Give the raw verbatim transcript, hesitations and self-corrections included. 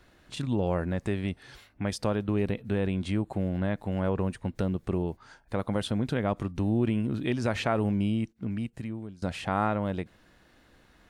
de lore, né? Teve uma história do, Eren, do Erendil com, né, com o Elrond contando pro... Aquela conversa foi muito legal pro Durin. Eles acharam o, Mi, o Mithril, eles acharam... É legal.